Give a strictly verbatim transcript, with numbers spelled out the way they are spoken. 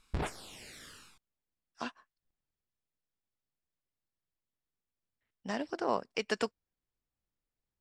あ、なるほど。えっと、と、